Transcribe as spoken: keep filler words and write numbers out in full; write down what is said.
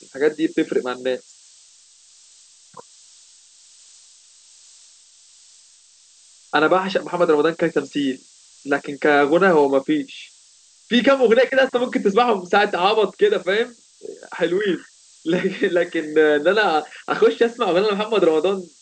الحاجات دي بتفرق مع الناس. انا بعشق محمد رمضان كتمثيل، لكن كغنى هو مفيش. في كام اغنيه كده انت ممكن تسمعهم ساعه عبط كده فاهم، حلوين. لكن لكن ان انا اخش اسمع اغنيه محمد رمضان